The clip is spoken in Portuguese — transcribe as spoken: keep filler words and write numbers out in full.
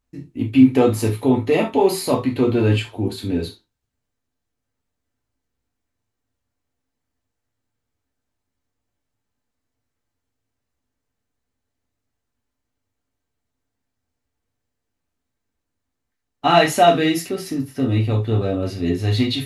E pintando, você ficou um tempo ou só pintou durante o curso mesmo? Ah, e sabe, é isso que eu sinto também que é o problema às vezes. A gente